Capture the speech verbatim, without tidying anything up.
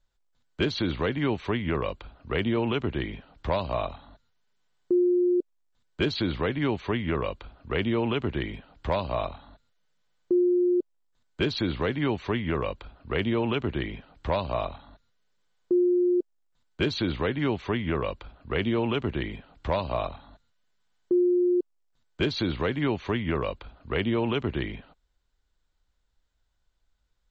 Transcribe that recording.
This is Radio Free Europe, Radio Liberty, Praha. This is Radio Free Europe, Radio Liberty, Praha. This is Radio Free Europe, Radio Liberty, Praha. This is Radio Free Europe, Radio Liberty, Praha. This is Radio Free Europe, Radio Liberty,